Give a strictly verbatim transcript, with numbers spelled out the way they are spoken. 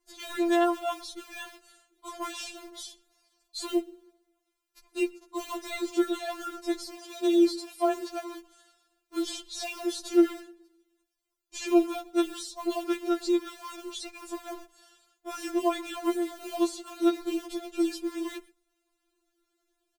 Three now once again, questions. So, it contains the letter takes a few days to find out, which seems to show that there's something that's even one percent of them. I have no idea whether it was and then go to the place where we live.